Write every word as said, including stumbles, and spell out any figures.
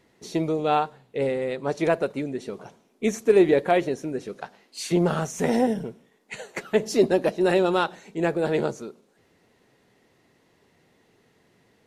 新聞は、えー、間違ったって言うんでしょうか。いつテレビは改心するんでしょうか。しません。改心なんかしないままいなくなります。